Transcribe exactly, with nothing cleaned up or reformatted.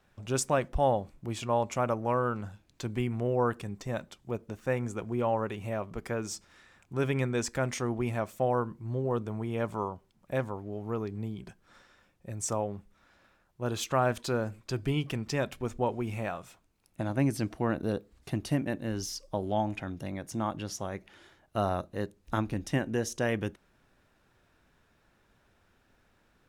Just like Paul, we should all try to learn to be more content with the things that we already have, because living in this country, we have far more than we ever, ever will really need. And so let us strive to, to be content with what we have. And I think it's important that contentment is a long-term thing. It's not just like, uh, it, I'm content this day, but